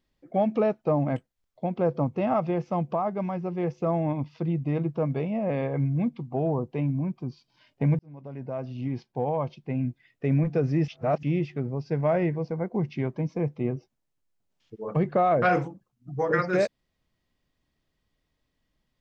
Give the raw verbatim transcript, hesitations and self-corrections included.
Completão, é completão. Tem a versão paga, mas a versão free dele também é, é muito boa. Tem muitas, tem muitas modalidades de esporte, tem, tem muitas estatísticas. Você vai, você vai curtir, eu tenho certeza. Ô, Boa. Ricardo, Cara, eu vou, vou eu espero, agradecer.